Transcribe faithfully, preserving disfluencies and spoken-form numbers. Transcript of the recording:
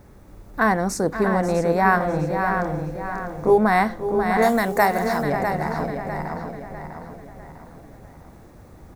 อ่านหนังสือพิมพ์วันนี้หรือยังรู้ไหมเรื่องนั้นกลายเป็นข่าวใหญ่แล้ว